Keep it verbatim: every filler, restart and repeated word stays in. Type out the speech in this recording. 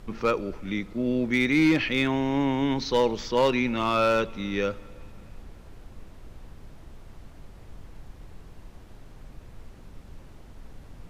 فأهلكوا بريح صرصر عاتية